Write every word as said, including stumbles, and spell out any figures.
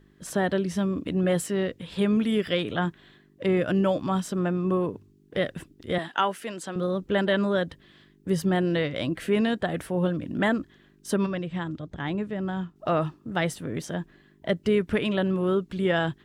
så er der ligesom en masse hemmelige regler øh, og normer, som man må ja, ja, affinde sig med. Blandt andet, at hvis man øh, er en kvinde, der er et forhold med en mand, så må man ikke have andre drengevenner, og vice versa. At det på en eller anden måde bliver